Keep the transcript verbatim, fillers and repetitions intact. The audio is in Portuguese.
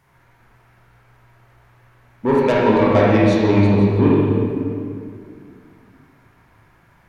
Vou ficar com trocadilhos com isso no futuro?